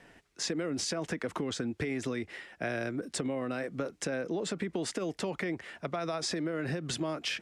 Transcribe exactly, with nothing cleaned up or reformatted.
St Mirren Celtic, of course, in Paisley um, tomorrow night. But uh, lots of people still talking about that St Mirren Hibs match